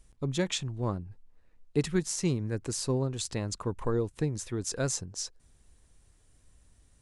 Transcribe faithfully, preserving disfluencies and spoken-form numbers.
Objection one. It would seem that the soul understands corporeal things through its essence.